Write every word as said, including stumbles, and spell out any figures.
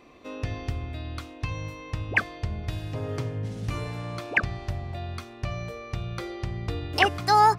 えっと